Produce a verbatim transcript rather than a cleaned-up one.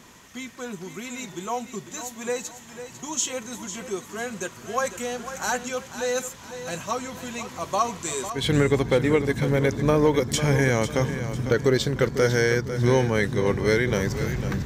People who really belong to this village, do share this video to your friend that boy came at your place and how you feeling about this. Mission मेरे को तो पहली बार देखा मैंने, इतना लोग अच्छा है यहाँ का, डेकोरेशन करता है, oh my god, very nice, very nice.